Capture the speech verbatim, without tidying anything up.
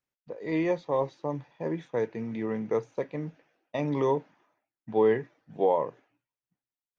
The area saw some heavy fighting during the Second Anglo-Boer War.